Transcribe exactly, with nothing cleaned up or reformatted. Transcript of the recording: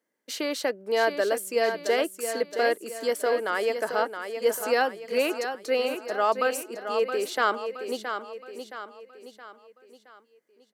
विशेषज्ञदलस्य Jack Slipper इत्यसौ नायकः, यस्य ग्रेट् ट्रेन् रॉबर्स् इत्येतेषां